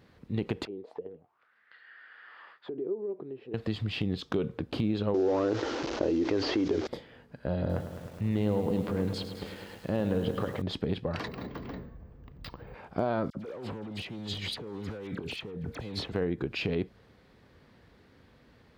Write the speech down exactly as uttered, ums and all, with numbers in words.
nicotine staining. So the overall condition of this machine is good. The keys are worn. Uh, you can see the uh, nail imprints, and there's a crack in the spacebar. Uh, but overall, the machine is still in very good shape. The paint's in very good shape.